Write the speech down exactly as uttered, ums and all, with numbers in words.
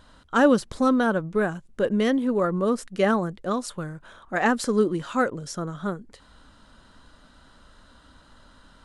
I was plumb out of breath, but men who are most gallant elsewhere are absolutely heartless on a hunt.